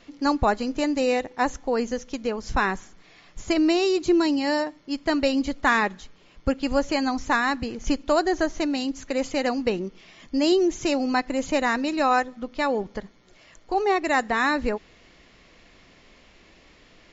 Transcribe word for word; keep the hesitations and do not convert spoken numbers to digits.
não pode entender as coisas que Deus faz. Semeie de manhã e também de tarde, porque você não sabe se todas as sementes crescerão bem, nem se uma crescerá melhor do que a outra. Como é agradável